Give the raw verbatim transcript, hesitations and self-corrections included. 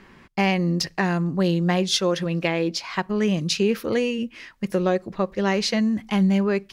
And um, we made sure to engage happily and cheerfully with the local population. And there were